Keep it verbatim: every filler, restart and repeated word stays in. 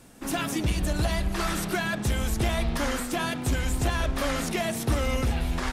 Times you need to let loose, grab juice, get goose, tattoos, taboos, get screwed.